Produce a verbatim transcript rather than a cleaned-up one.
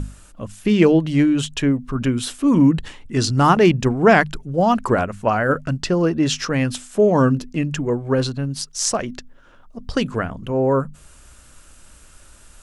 A field used to produce food is not a direct want gratifier until it is transformed into a residence site, a playground, or